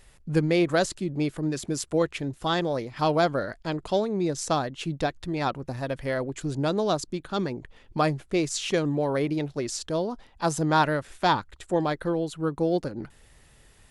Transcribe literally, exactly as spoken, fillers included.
The maid rescued me from this misfortune finally, however, and calling me aside, she decked me out with a head of hair which was nonetheless becoming. My face shone more radiantly still, as a matter of fact, for my curls were golden.